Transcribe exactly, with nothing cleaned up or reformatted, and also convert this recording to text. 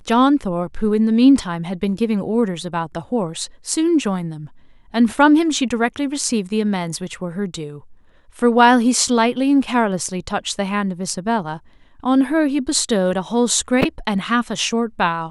John Thorpe, who in the meantime had been giving orders about the horse, soon joined them, and from him she directly received the amends which were her due. For while he slightly and carelessly touched the hand of Isabella, on her he bestowed a whole scrape and half a short bow.